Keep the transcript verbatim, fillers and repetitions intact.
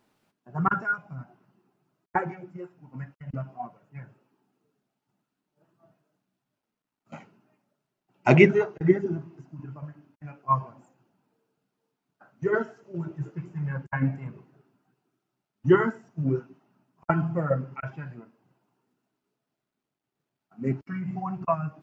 As a matter of fact, I didn't take school from the end of August, yes. I get to I get to the school from the end of August. Your school is fixing their timetable. Your school confirmed a schedule. I make three phone calls